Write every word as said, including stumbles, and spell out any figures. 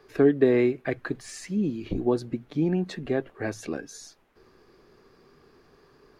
Third day, I could see he was beginning to get restless.